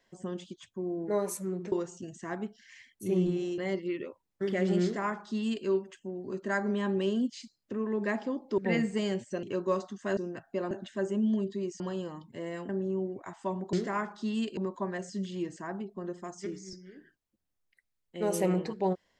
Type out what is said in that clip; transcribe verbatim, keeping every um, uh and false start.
Noção de que, tipo, Nossa, muito. tô assim, sabe? Sim. E, né, de- que a gente Uhum. tá aqui, eu, tipo, eu trago minha mente pro lugar que eu tô. Bom. Presença, eu gosto faz- pela, de fazer muito isso amanhã. É, pra mim, o- a forma como Uhum. tá aqui, eu começo o dia, sabe? Quando eu faço isso. Uhum. Nossa, é muito bom.